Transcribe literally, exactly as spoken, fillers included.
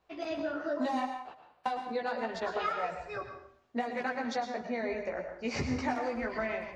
No, oh, you're not going to jump in the bed. No, you're not going to jump in here either. You can go in your room.